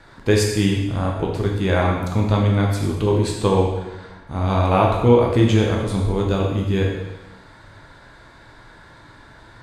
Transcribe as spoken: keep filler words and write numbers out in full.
Testy potvrdia kontamináciu tou istou látkou a keďže, ako som povedal, ide